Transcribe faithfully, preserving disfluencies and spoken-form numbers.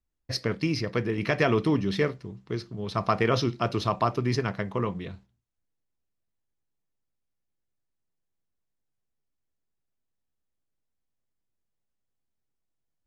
experticia, pues dedícate a lo tuyo, ¿cierto? Pues como zapatero a, su- a tus zapatos, dicen acá en Colombia.